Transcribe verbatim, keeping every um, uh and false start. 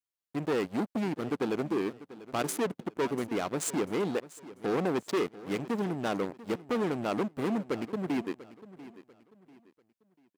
இந்த யூபிஐ வந்ததுல இருந்து பர்ஸ் எடுத்துட்டு போக வேண்டிய அவசியமே இல்ல. போனை வச்சு எங்க வேணும்னாலும் எப்ப வேணும்னாலும் பேமெண்ட் பண்ணிக்க முடியுது.